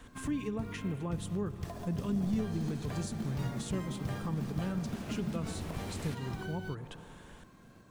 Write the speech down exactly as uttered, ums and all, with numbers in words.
Free election of life's work and unyielding mental discipline in the service of the common demands should thus steadily cooperate.